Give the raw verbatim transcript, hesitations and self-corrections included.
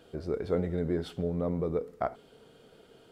is that it's only going to be a small number that